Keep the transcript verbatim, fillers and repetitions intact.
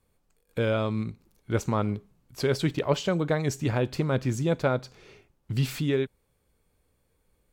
ähm, dass man zuerst durch die Ausstellung gegangen ist, die halt thematisiert hat, wie viel